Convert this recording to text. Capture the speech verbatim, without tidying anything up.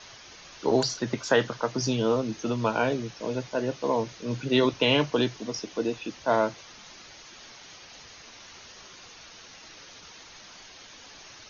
Ou você tem que sair para ficar cozinhando e tudo mais, então já estaria pronto. Não perderia o tempo ali para você poder ficar.